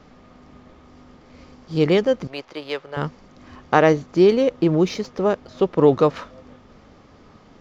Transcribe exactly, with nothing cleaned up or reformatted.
Елена Дмитриевна о разделе имущества супругов.